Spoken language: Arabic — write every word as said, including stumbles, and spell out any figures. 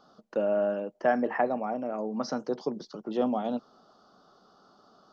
تعمل حاجة معينة، أو مثلا تدخل باستراتيجية معينة